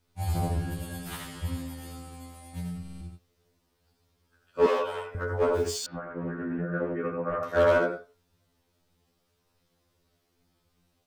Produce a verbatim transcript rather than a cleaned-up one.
Hello, everyone. This is Michael.